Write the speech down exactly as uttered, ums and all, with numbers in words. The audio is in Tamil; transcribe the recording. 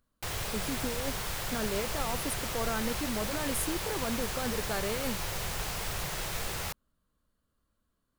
நான் லேட்டா ஆபீஸ்க்கு போற அன்னைக்கு முதலாளி சீக்கிரம் வந்து உட்கார்ந்துருக்காரு.